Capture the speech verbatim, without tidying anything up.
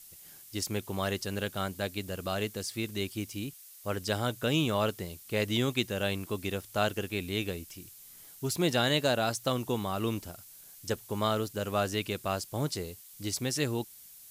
जिसमें कुमारी चंद्रकांता की दरबारी तस्वीर देखी थी और जहां कई औरतें कैदियों की तरह इनको गिरफ्तार करके ले गई थी, उसमें जाने का रास्ता उनको मालूम था। जब कुमार उस दरवाजे के पास पहुंचे जिसमें से हो